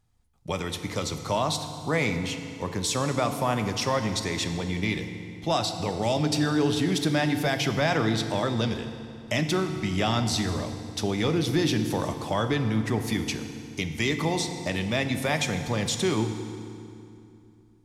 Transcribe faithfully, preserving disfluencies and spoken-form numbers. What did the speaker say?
Whether it's because of cost, range, or concern about finding a charging station when you need it. Plus, the raw materials used to manufacture batteries are limited. Enter Beyond Zero, Toyota's vision for a carbon-neutral future. In vehicles and in manufacturing plants too.